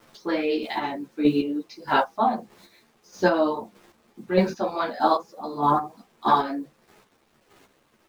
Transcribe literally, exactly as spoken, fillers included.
play and for you to have fun. So bring someone else along on